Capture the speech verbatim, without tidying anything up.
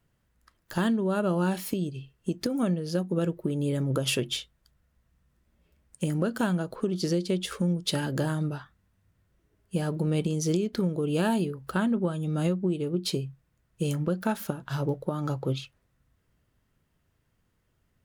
kandi waaba wafiire itungo niriza kuba rikwiniire mugasho ki? Embwa ekanga kuhurikiza eki ekifungu kyagamba. Yaguma erinzire itungo ryayo kandi bwanyuma y'obwire bukye embwa ekafa ahabw'okwanga kurya.